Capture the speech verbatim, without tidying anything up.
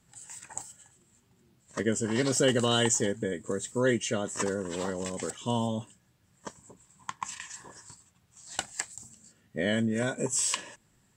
I guess if you're going to say goodbye, say it big. Of course, great shots there, the Royal Albert Hall. And yeah, it's